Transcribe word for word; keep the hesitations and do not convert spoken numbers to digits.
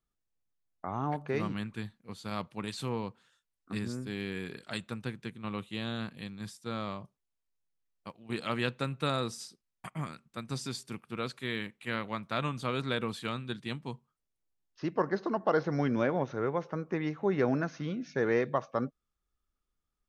Ah, ok. activamente. O sea, por eso Ujú. este, hay tanta tecnología en esta. hubi- Había tantas, tantas estructuras que, que aguantaron, ¿sabes? La erosión del tiempo. Sí, porque esto no parece muy nuevo, se ve bastante viejo y aún así se ve bastante